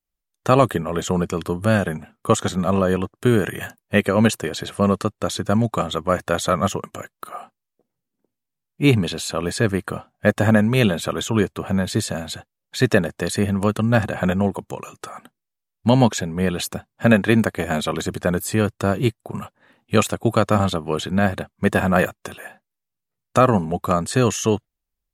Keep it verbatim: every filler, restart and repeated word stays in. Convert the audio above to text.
Talokin oli suunniteltu väärin, koska sen alla ei ollut pyöriä, eikä omistaja siis voinut ottaa sitä mukaansa vaihtaessaan asuinpaikkaa. Ihmisessä oli se vika, että hänen mielensä oli suljettu hänen sisäänsä, siten ettei siihen voitu nähdä hänen ulkopuoleltaan. Momoksen mielestä hänen rintakehänsä olisi pitänyt sijoittaa ikkuna, josta kuka tahansa voisi nähdä, mitä hän ajattelee. Tarun mukaan Zeus suuttui